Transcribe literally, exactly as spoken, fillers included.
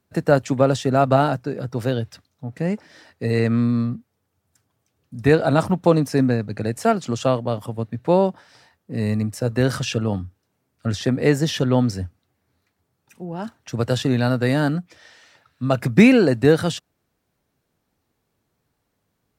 את התשובה לשאלה הבאה, את, את עוברת, אוקיי? דר, אנחנו פה נמצאים בגלי צה"ל, שלושה ארבעה רחובות מפה, נמצא דרך השלום. על שם איזה שלום זה? וואה. תשובתה של אילנה דיין, מקביל לדרך השלום,